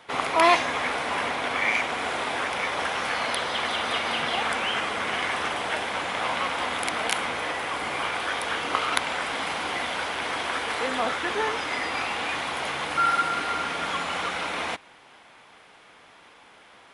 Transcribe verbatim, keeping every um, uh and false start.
Mal schütteln.